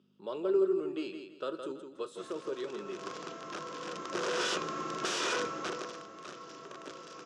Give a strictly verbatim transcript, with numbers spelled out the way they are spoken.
మంగళూరు నుండి తరచూ బస్సు సౌకర్యం ఉంది.